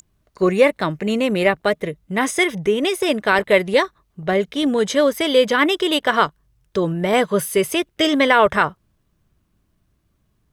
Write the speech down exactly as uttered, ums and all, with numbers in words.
Courier company ने मेरा पत्र न सिर्फ देने से इनकार कर दिया बल्कि मुझे उसे ले जाने के लिए कहा तो मैं गुस्से से तिलमिला उठा।